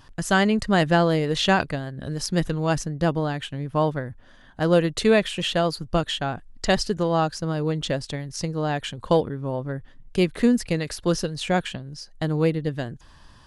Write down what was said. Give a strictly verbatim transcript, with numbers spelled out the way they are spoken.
Assigning to my valet the shotgun and the Smith and Wesson double-action revolver, I loaded two extra shells with buckshot, tested the locks on my Winchester and single-action Colt revolver, gave Coonskin explicit instructions, and awaited events.